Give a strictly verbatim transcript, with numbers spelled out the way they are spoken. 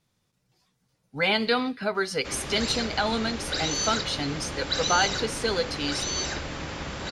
Random covers extension elements and functions that provide facilities